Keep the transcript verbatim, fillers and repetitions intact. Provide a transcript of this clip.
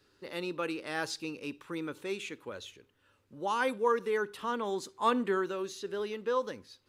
anybody asking a prima facie question. Why were there tunnels under those civilian buildings?